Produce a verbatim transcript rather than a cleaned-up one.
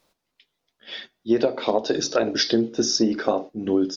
Jeder Karte ist ein bestimmtes Seekarten-Null